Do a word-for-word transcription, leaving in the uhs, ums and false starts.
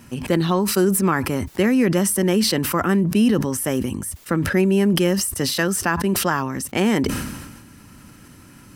than Whole Foods Market. They're your destination for unbeatable savings, from premium gifts to show-stopping flowers and